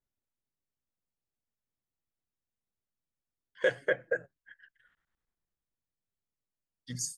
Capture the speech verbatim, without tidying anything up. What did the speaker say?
Cips.